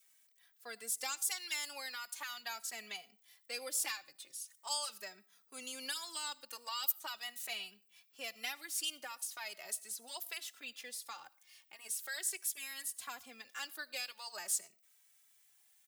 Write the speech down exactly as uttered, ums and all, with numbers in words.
For these Dachshund men were not town Dachshund men. They were savages, all of them, who knew no law but the law of club and fang. He had never seen dogs fight as these wolfish creatures fought, and his first experience taught him an unforgettable lesson.